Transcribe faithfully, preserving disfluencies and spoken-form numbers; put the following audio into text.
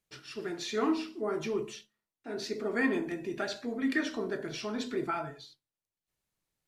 subvencions o ajuts, tant si provenen d'entitats públiques com de persones privades.